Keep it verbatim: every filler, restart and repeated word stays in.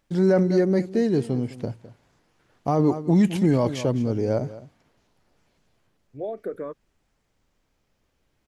pişirilen bir yemek değil ya sonuçta. Abi uyutmuyor akşamları ya. Muhakkak abi.